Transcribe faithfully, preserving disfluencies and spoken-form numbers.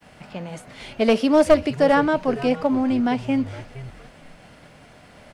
Elegimos el pictograma porque es como una imagen